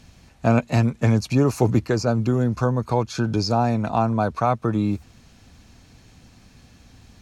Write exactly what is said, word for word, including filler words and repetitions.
And, and, and it's beautiful because I'm doing permaculture design on my property